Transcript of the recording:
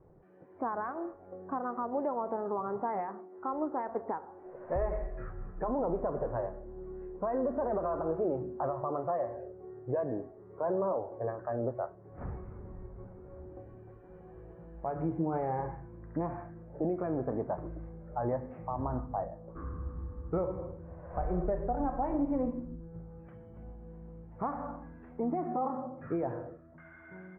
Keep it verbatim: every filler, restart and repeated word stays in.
Sekarang, karena kamu udah ngotorin ruangan saya, kamu saya pecat. Eh, kamu nggak bisa pecat saya. Klien besar yang bakal datang ke sini adalah paman saya. Jadi, kalian mau kenal klien besar. Pagi semua ya. Nah, ini klien besar kita, alias paman saya. Loh, Pak investor ngapain di sini? Hah? Investor? Iya.